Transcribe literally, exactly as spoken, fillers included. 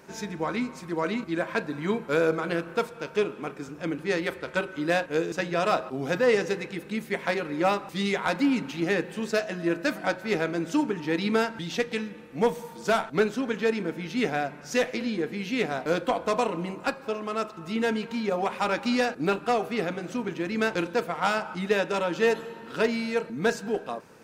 سيدي بوعلي سيدي بوعلي الى حد اليوم آه معناها تفتقر مركز الامن فيها يفتقر الى آه سيارات، وهذا زاد كيف كيف في حي الرياض في عديد جهات سوسه اللي ارتفعت فيها منسوب الجريمه بشكل مفزع. منسوب الجريمه في جهه ساحليه في جهه آه تعتبر من اكثر المناطق ديناميكيه وحركيه نلقاو فيها منسوب الجريمه ارتفع الى درجات غير مسبوقه.